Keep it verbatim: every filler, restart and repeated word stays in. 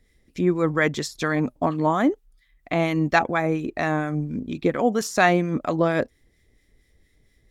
if you were registering online. And that way um, you get all the same alerts